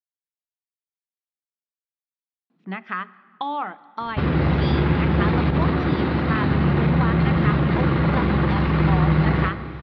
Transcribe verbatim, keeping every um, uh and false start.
นะคะ or I P นะคะแล้วก็ขีดค่ะทุกวันนะคะ O จะ F นะคะ